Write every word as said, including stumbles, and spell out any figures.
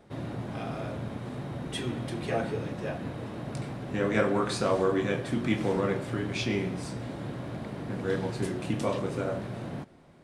uh, to, to calculate that. Yeah, we had a work cell where we had two people running three machines, and we were able to keep up with that.